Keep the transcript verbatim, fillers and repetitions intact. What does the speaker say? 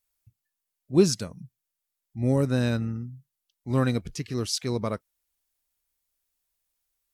wisdom more than learning a particular skill about a